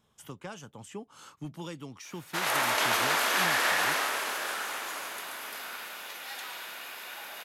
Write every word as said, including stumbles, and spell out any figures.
Stockage, attention, vous pourrez donc chauffer dans le